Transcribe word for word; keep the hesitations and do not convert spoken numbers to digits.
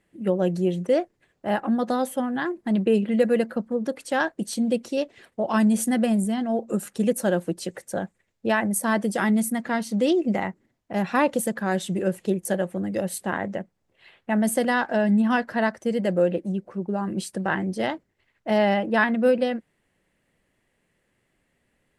yola girdi. E, ama daha sonra hani Behlül'e böyle kapıldıkça içindeki o annesine benzeyen o öfkeli tarafı çıktı. Yani sadece annesine karşı değil de e, herkese karşı bir öfkeli tarafını gösterdi. Ya mesela e, Nihal karakteri de böyle iyi kurgulanmıştı bence. E, Yani böyle